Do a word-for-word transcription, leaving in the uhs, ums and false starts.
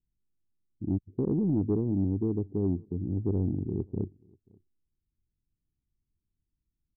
ما شاء الله براعي الموضوع ده كويس يعني، أنا براعي الموضوع ده كويس.